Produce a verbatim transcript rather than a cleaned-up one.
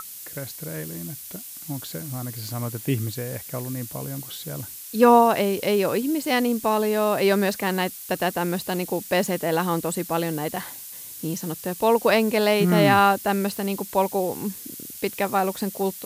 Crest Trailiin, että onko se, ainakin sä sanoit, että ihmisiä ei ehkä ollut niin paljon kuin siellä. Joo, ei, ei ole ihmisiä niin paljon, ei ole myöskään näitä, tätä tämmöistä, niin kuin P C T:llähän on tosi paljon näitä niin sanottuja polkuenkeleitä mm. ja tämmöistä niin kuin polku pitkän vaelluksen kulttuuria.